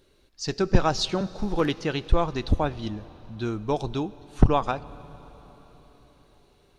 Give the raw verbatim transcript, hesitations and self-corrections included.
Cette opération couvre les territoires des trois villes de Bordeaux, Floirac